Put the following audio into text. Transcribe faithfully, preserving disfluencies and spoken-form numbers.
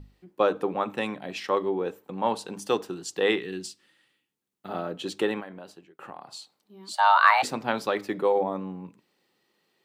But the one thing I struggle with the most, and still to this day, is uh, just getting my message across. Yeah. So I sometimes like to go on